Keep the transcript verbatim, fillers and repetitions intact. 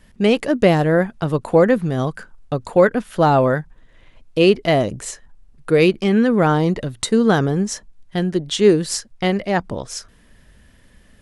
Make a batter of a quart of milk, a quart of flour, eight eggs. Grate in the rind of two lemons and the juice and apples.